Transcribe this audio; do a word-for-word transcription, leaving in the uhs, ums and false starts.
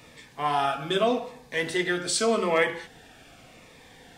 uh, middle and take out the solenoid.